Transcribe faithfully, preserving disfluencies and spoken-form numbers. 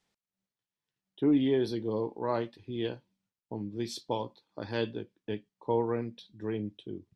Two years ago, right here on this spot, I had a, a current dream too.